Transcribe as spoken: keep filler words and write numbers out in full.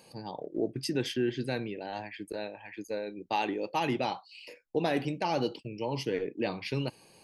想想，我不记得是是在米兰还是在还是在巴黎了，巴黎吧。我买一瓶大的桶装水，两升的，